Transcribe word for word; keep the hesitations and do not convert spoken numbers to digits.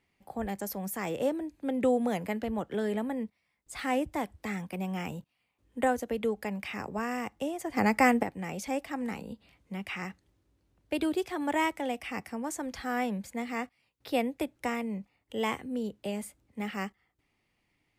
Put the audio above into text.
คนอาจจะสงสัยเอ๊ะมันมันดูเหมือนกันไปหมดเลยแล้วมันใช้แตกต่างกันยังไงเราจะไปดูกันค่ะว่าเอ๊ะสถานการณ์แบบไหนใช้คำไหนนะคะไปดูที่คำแรกกันเลยค่ะคำว่า sometimes นะคะเขียนติดกันและมี s นะคะ